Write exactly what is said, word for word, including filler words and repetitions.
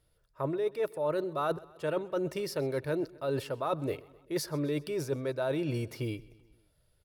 हमले के फ़ौरन बाद चरमपंथी संगठन अल-शबाब ने इस हमले की ज़िम्मेदारी ली थी।